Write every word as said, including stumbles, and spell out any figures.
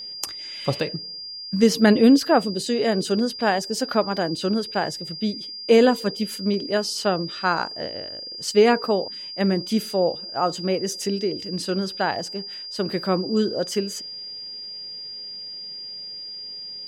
fra staten? Hvis man ønsker at få besøg af en sundhedsplejerske, så kommer der en sundhedsplejerske forbi. Eller for de familier, som har øh, svære kår, at man de får automatisk tildelt en sundhedsplejerske, som kan komme ud og tilse.